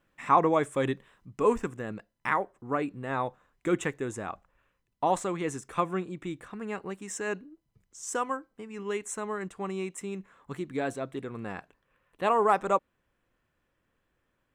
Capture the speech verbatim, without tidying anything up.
How Do I Fight It? Both of them out right now. Go check those out. Also, he has his covering E P coming out, like he said, summer, maybe late summer in twenty eighteen. We'll keep you guys updated on that. That'll wrap it up.